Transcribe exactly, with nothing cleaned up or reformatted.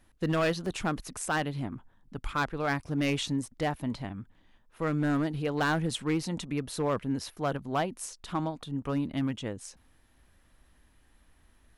The noise of the trumpets excited him. The popular acclamations deafened him. For a moment he allowed his reason to be absorbed in this flood of lights, tumult, and brilliant images.